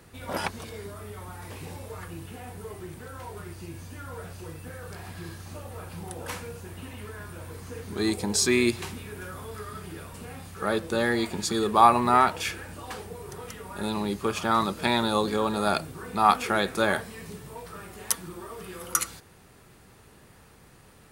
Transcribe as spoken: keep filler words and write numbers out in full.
But you can see right there, you can see the bottom notch, and then when you push down the pan, it'll go into that notch right there.